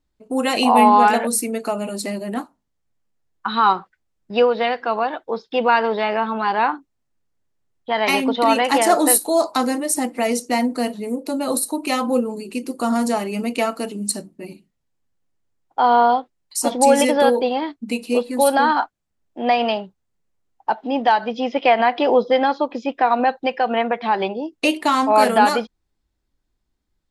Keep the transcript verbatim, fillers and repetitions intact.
पूरा इवेंट मतलब और उसी में कवर हो जाएगा ना? हाँ, ये हो जाएगा कवर। उसके बाद हो जाएगा हमारा, क्या रह गया, कुछ एंट्री, और है क्या अच्छा अब तक? उसको अगर मैं सरप्राइज प्लान कर रही हूँ तो मैं उसको क्या बोलूंगी कि तू कहाँ जा रही है, मैं क्या कर रही हूँ छत पे? आ, कुछ सब बोलने की चीजें तो जरूरत नहीं है दिखेगी उसको ना। उसको। नहीं नहीं, अपनी दादी जी से कहना कि उस दिन ना उसको किसी काम में अपने कमरे में बैठा लेंगी। एक काम और करो ना, दादी जी,